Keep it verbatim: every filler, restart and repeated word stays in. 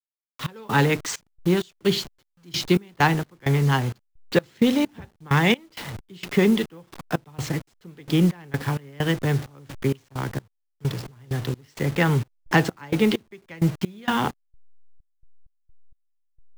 Hallo Alex, hier spricht die Stimme deiner Vergangenheit. Der Philipp hat gemeint, ich könnte doch ein paar Sätze zum Beginn deiner Karriere beim VfB sagen. Und das mache ich natürlich sehr gern. Also eigentlich begann die ja